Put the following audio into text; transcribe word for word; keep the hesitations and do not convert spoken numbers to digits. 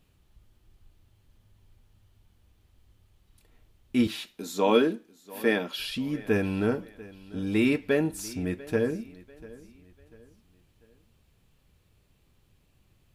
Ich soll verschiedene Lebensmittel